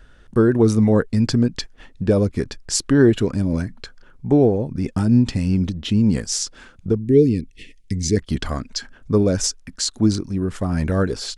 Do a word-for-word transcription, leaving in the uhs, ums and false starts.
Bird was the more intimate, delicate, spiritual intellect. Bull, the untamed genius, the brilliant executant, the less exquisitely refined artist.